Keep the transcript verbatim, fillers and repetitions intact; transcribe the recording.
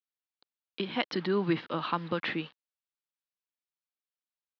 It had to do with a humble tree.